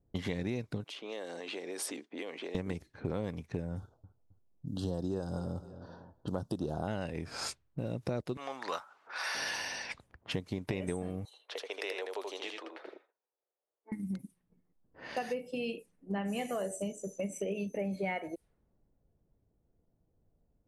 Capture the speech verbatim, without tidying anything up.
Engenharia, então tinha engenharia civil, engenharia mecânica, engenharia de materiais. Tá, tá todo mundo lá. Tinha que entender um, tinha que entender um pouquinho de tudo. Uhum. Saber que na minha adolescência eu pensei em ir para engenharia.